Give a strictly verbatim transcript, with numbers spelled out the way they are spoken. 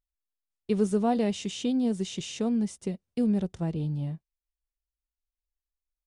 и вызывали ощущение защищенности и умиротворения.